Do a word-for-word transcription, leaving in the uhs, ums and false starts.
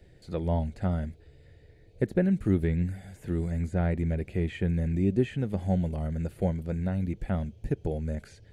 It's a long time. It's been improving through anxiety medication and the addition of a home alarm in the form of a ninety-pound Pitbull mix.